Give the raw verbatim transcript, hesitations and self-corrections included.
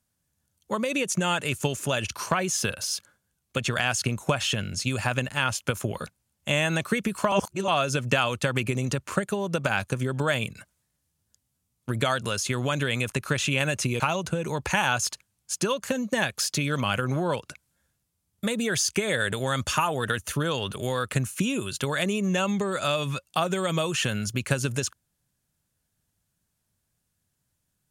Or maybe it's not a full-fledged crisis, but you're asking questions you haven't asked before, and the creepy crawl claws of doubt are beginning to prickle the back of your brain. Regardless, you're wondering if the Christianity of childhood or past still connects to your modern world. Maybe you're scared or empowered or thrilled or confused or any number of other emotions because of this.